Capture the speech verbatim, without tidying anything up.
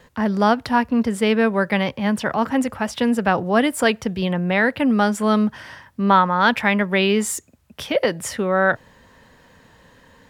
I love talking to Zeba. We're going to answer all kinds of questions about what it's like to be an American Muslim mama trying to raise kids who are